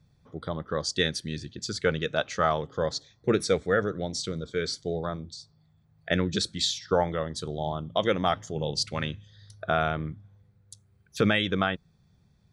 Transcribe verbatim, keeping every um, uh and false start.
will come across dance music. It's just going to get that trail across, put itself wherever it wants to in the first four runs, and it'll just be strong going to the line. I've got it marked four dollars twenty. Um, for me, the main